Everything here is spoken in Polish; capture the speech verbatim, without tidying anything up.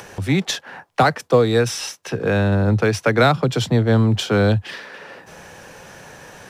Tak, to jest, to jest ta gra, chociaż nie wiem, czy